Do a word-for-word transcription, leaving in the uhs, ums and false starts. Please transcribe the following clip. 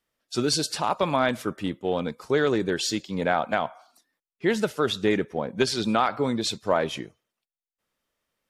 So this is top of mind for people, and clearly they're seeking it out. Now, here's the first data point. This is not going to surprise you.